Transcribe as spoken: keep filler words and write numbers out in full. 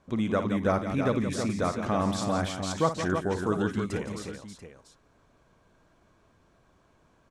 w w w dot p w c dot com slash structure for further details.